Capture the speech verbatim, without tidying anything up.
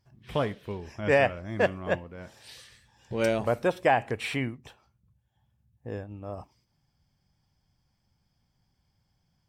Played full. That's yeah. right. Ain't nothing wrong with that. Well, but this guy could shoot, and uh,